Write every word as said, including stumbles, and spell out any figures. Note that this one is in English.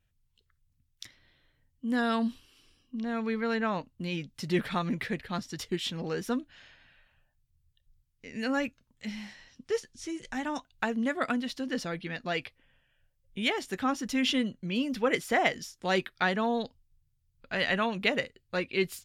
No, no, we really don't need to do common good constitutionalism. Like, this, see, I don't, I've never understood this argument. Like, yes, the Constitution means what it says. Like, I don't, I, I don't get it. Like, it's,